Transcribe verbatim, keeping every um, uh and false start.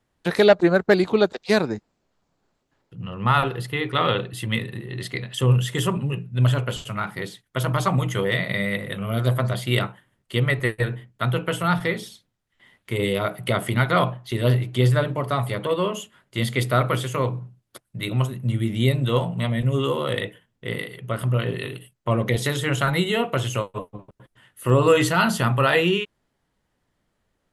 Es que la primera película te pierde. Normal, es que, claro, si me- es que son, es que son muy- demasiados personajes. Pasa, pasa mucho, ¿eh? Eh, en novelas de fantasía. Quieren meter tantos personajes que, a- que al final, claro, si das- quieres dar importancia a todos, tienes que estar, pues eso, digamos, dividiendo muy a menudo. Eh, eh, por ejemplo, eh, por lo que es el Señor de los Anillos, pues eso, Frodo y Sam se van por ahí